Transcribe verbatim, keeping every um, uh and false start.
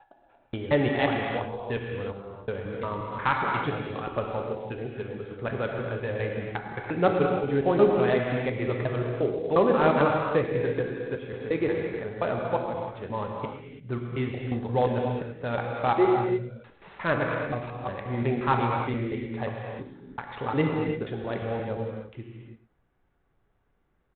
And the action was different doing. Um, happy just I thought I was doing doing this like I put as a not but you point out I actually get look at the report. Only I have to say is that the biggest quite important to mind there is run the fact can using having been actually listen like one of